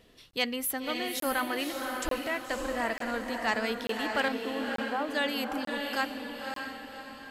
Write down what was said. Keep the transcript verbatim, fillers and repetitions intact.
यांनी संगमनेर शहरामधील छोट्या टपरीधारकांवरती कारवाई केली, परंतु निगावजाळी येथील गुटखा